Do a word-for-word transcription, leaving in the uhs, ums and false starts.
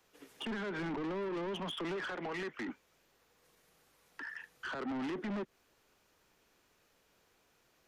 Κύριε Χατζηνικολάου, ο λαός μας το λέει χαρμολύπη. Χαρμολύπη με